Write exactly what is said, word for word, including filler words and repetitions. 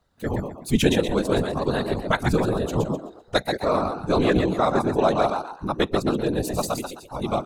cvičenia, povedzme, alebo nejakého praktizovania niečoho, tak veľmi jednoduchá vec by bola iba na päť päť minút zastaviť a iba